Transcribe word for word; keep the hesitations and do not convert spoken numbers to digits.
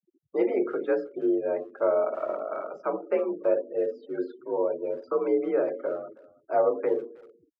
maybe it could just be like uh, something that is useful, I guess. So maybe like a aeroplane.